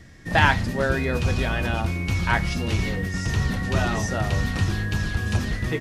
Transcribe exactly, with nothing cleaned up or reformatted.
fact where your vagina actually is. Well, so